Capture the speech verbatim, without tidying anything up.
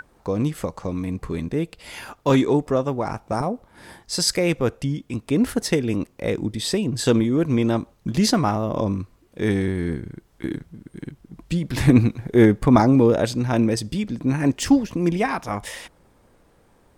Gunny for at komme med en pointe, ikke? Og i Oh Brother, Where Art Thou, så skaber de en genfortælling af Odysseen, som i øvrigt minder lige så meget om øh, øh, Bibelen øh, på mange måder. Altså den har en masse Bibel, den har en tusind milliarder